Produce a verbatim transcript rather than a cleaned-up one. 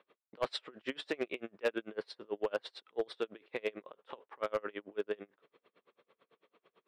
Thus, reducing indebtedness to the West also became a top priority within